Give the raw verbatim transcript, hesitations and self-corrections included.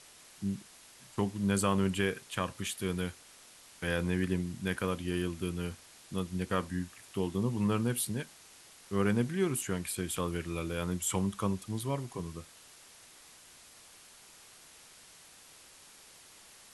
çok ne zaman önce çarpıştığını veya ne bileyim ne kadar yayıldığını, ne kadar büyüklükte olduğunu bunların hepsini öğrenebiliyoruz şu anki sayısal verilerle. Yani bir somut kanıtımız var bu konuda.